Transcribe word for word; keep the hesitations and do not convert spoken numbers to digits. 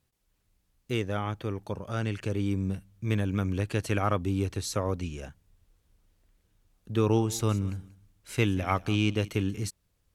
إذاعة القرآن الكريم من المملكة العربية السعودية. دروس في العقيدة الإسلامية.